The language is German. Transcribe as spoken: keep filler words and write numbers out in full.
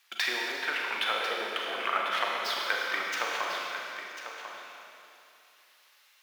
theoretisch unter Elektronen anfangen zu zerfallen.